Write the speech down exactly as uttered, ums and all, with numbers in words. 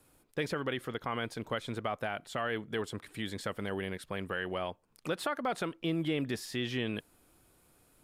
Thanks, everybody, for the comments and questions about that. Sorry, there was some confusing stuff in there we didn't explain very well. Let's talk about some in-game decision